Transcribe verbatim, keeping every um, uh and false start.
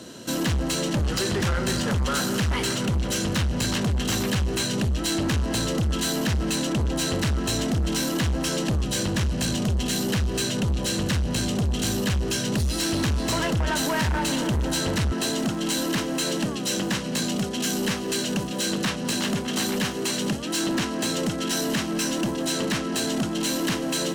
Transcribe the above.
Ovviamente grande si ammazza. Come quella guerra lì.